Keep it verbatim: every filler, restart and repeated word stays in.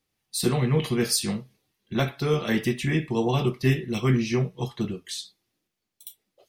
Selon une autre version, l'acteur a été tué pour avoir adopté la religion orthodoxe.